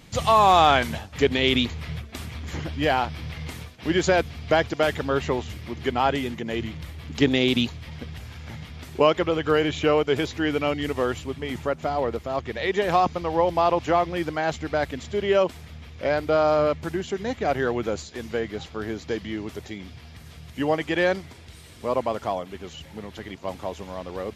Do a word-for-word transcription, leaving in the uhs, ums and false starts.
On. Good and eighty. Yeah. We just had back-to-back commercials with Gennady and Gennady. Gennady. Welcome to the greatest show in the history of the known universe with me, Fred Fowler, the Falcon. A J Hoffman, the role model. John Lee, the master, back in studio. And uh, producer Nick out here with us in Vegas for his debut with the team. If you want to get in, well, don't bother calling because we don't take any phone calls when we're on the road.